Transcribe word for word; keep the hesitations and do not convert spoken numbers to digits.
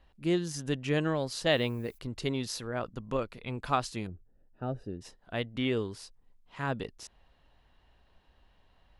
gives the general setting that continues throughout the book in costume, houses, ideals, habits.